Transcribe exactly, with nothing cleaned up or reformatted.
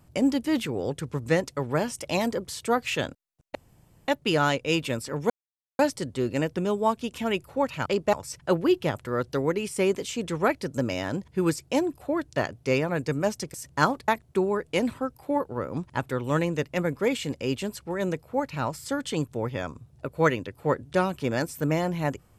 individual to prevent arrest and obstruction. F B I agents arrested Dugan at the Milwaukee County Courthouse a week after authorities say that she directed the man who was in court that day on a domestic out back door in her courtroom after learning that immigration agents were in the courthouse searching for him. According to court documents, the man had